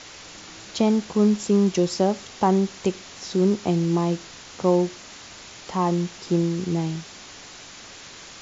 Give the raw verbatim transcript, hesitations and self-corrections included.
Chen Kun Sing Joseph, Tan Teck Soon and Michael Tan Kim Nei.